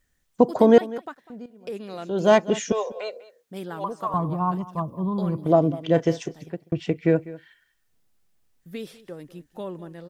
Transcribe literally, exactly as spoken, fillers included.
Bu konuya özellikle şu bir devasa bir alet var. Onunla yapılan bir pilates çok dikkatimi çekiyor.